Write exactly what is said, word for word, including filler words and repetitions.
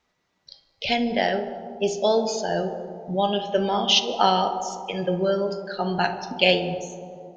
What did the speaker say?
Kendo is also one of the martial arts in the World Combat Games.